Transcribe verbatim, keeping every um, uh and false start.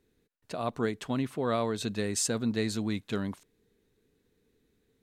to operate twenty-four hours a day, seven days a week during